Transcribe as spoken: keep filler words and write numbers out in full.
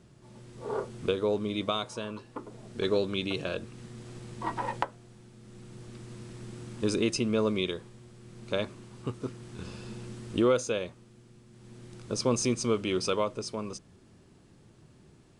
Big old meaty box end, big old meaty head. Here's eighteen millimeter, okay? U S A. This one's seen some abuse. I bought this one this